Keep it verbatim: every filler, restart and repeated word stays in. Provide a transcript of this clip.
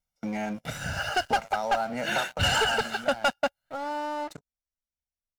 dengan wartawannya kapan.